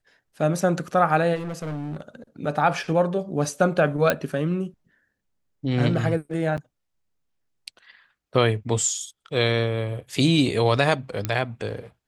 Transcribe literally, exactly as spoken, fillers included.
فمثلا تقترح عليا ايه مثلا؟ ما اتعبش برضه واستمتع بوقتي، فاهمني؟ اهم حاجه امم دي يعني. طيب بص، آه في هو دهب دهب